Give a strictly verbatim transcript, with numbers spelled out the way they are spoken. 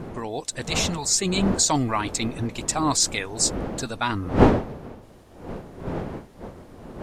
brought additional singing, songwriting and guitar skills to the band.